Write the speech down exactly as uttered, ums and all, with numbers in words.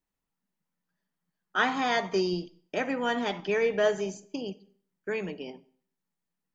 I had the everyone had Gary Buzzy's teeth dream again.